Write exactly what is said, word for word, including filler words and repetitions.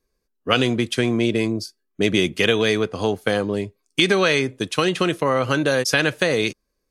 running between meetings, maybe a getaway with the whole family. Either way, the twenty twenty-four Hyundai Santa Fe